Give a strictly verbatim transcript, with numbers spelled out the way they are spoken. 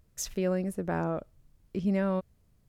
feelings about, you know,